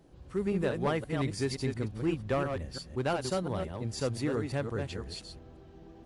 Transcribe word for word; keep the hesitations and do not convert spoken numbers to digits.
proving that life can exist in complete darkness without sunlight in sub-zero temperatures.